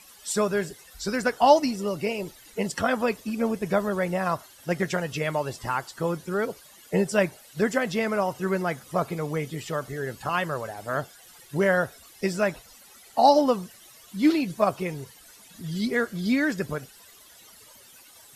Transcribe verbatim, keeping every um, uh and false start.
So there's so there's like all these little games, and it's kind of like even with the government right now, like they're trying to jam all this tax code through, and it's like they're trying to jam it all through in like fucking a way too short period of time or whatever, where it's like all of you need fucking year, years to put